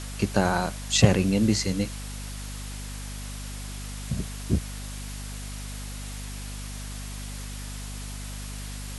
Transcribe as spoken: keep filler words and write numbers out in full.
kita sharingin di sini.